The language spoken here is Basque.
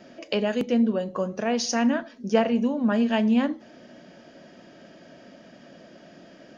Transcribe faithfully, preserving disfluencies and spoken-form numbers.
eragiten duen kontraesana jarri du mahai gainean.